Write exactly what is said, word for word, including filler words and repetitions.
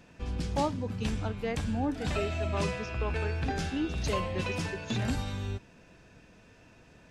For booking or get more details about this property, please check the description.